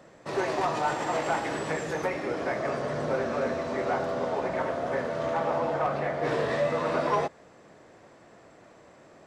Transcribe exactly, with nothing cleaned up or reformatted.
Doing one lap, coming back in the pits, they may do a second, but it's not only two laps before they come into the pits. Have the whole car checked in. So remember